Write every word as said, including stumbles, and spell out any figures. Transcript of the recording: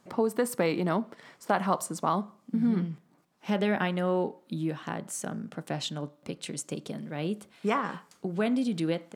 pose this way, you know, so that helps as well. Mm-hmm. Heather, I know you had some professional pictures taken, right? Yeah. When did you do it?